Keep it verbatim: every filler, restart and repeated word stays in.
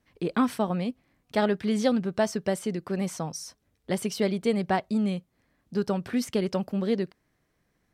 et informée, car le plaisir ne peut pas se passer de connaissances. La sexualité n'est pas innée, d'autant plus qu'elle est encombrée de